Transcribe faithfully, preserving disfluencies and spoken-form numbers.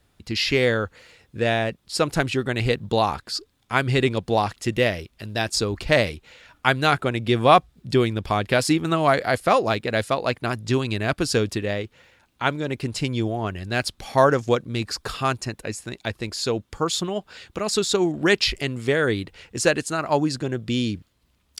to share that sometimes you're going to hit blocks. I'm hitting a block today, and that's okay. I'm not going to give up doing the podcast, even though I, I felt like it. I felt like not doing an episode today. I'm going to continue on, and that's part of what makes content, I think, I think so personal, but also so rich and varied, is that it's not always going to be